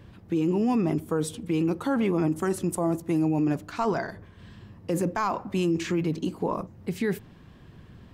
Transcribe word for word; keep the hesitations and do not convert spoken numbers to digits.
being a woman, first being a curvy woman, first and foremost being a woman of color, is about being treated equal. If you're